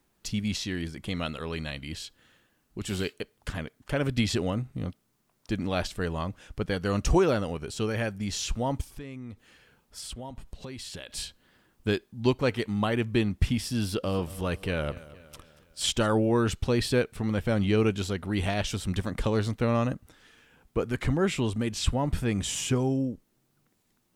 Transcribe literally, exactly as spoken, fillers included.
T V series that came out in the early nineties, which was a, a kind of kind of a decent one. You know, didn't last very long, but they had their own toy line with it. So they had the Swamp Thing Swamp play set that looked like it might have been pieces of like a Star Wars play set from when they found Yoda just like rehashed with some different colors and thrown on it. But the commercials made Swamp Thing so